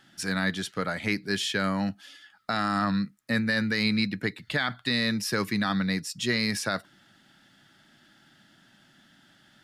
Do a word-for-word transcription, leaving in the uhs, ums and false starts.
and I just put, I hate this show. Um, and then they need to pick a captain. Sophie nominates Jace. Have